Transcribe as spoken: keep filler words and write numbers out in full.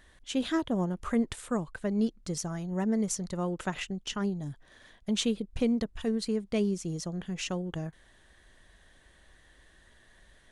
She had on a print frock of a neat design reminiscent of old-fashioned china, and she had pinned a posy of daisies on her shoulder.